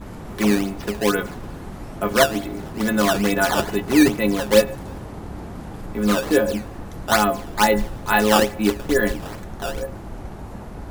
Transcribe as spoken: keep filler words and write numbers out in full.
being supportive of refugees, even though I may not actually do anything with it, even though I should. Um, I I like the appearance of it.